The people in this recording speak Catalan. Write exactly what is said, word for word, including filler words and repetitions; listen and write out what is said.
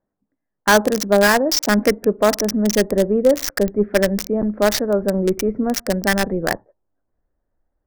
Altres vegades s'han fet propostes més atrevides que es diferencien força dels anglicismes que ens han arribat.